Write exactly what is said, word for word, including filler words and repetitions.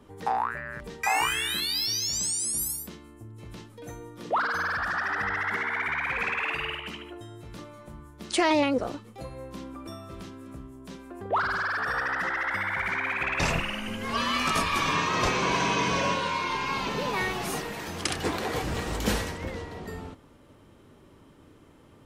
Triangle.